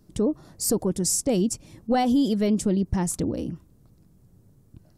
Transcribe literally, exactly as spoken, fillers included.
Sokoto State, where he eventually passed away.